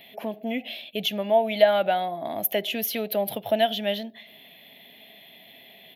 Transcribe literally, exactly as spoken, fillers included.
contenu et du moment où il a, ben, un statut aussi auto-entrepreneur, j'imagine?